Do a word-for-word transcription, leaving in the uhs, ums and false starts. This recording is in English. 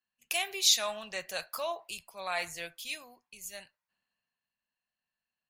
It can be shown that a co-equalizer Q is an